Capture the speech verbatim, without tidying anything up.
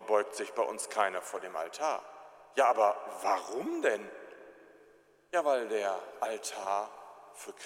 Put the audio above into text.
beugt sich bei uns keiner vor dem Altar. Ja, aber warum denn? Ja, weil der Altar für